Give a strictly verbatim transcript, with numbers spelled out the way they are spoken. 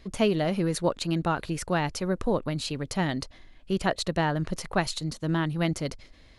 Taylor, who was watching in Berkeley Square, to report when she returned. He touched a bell and put a question to the man who entered.